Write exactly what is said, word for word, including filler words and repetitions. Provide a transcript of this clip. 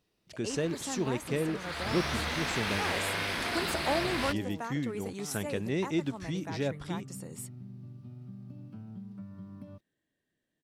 que celles sur lesquelles l'hôpiculture se base. J'y ai vécu donc cinq années et depuis j'ai appris